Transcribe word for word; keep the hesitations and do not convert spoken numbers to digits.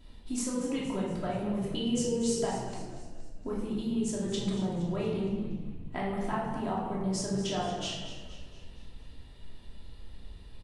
He saw the big Gwynplaine with ease and respect, with the ease of a gentleman in waiting, and without the awkwardness of a judge.